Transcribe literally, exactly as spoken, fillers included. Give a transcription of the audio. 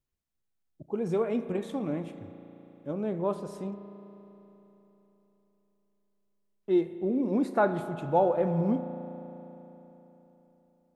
O Coliseu é impressionante, cara. É um negócio assim. E um, um estádio de futebol é muito